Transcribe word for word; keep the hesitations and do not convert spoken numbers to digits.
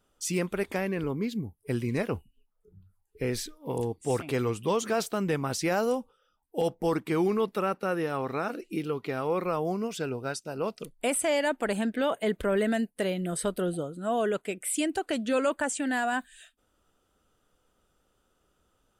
siempre caen en lo mismo, el dinero. Es o porque sí. los dos gastan demasiado o porque uno trata de ahorrar y lo que ahorra uno se lo gasta el otro. Ese era, por ejemplo, el problema entre nosotros dos, ¿no? O lo que siento que yo lo ocasionaba